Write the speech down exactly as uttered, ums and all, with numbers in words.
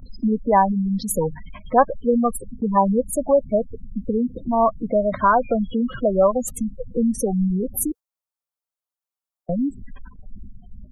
mit einem Menschen so. Gerade wenn man es die Heim nicht so gut hat, trinkt man in dieser kalten und dunklen Jahreszeit umso mehr Zeit.